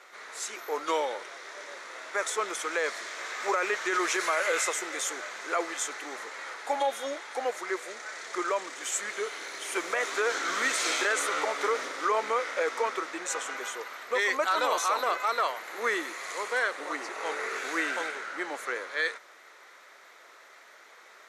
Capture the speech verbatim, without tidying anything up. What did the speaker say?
Si au nord, personne ne se lève pour aller déloger Sassou Nguesso là où il se trouve, comment, vous, comment voulez-vous que l'homme du Sud se mette, lui se dresse contre l'homme, euh, contre Denis Sassou Nguesso? Donc et mettons alors, ensemble. alors, alors, oui, Robert, oui, oui, oui, mon frère. Et